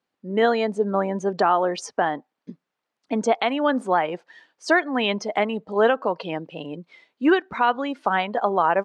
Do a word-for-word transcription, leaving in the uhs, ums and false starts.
millions and millions of dollars spent into anyone's life, certainly into any political campaign, you would probably find a lot of